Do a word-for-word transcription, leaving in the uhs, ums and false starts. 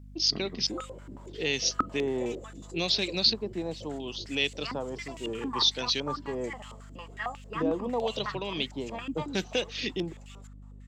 Pues creo que sí. Este, no sé, no sé qué tiene sus letras a veces de, de sus canciones que de alguna u otra forma me llegan.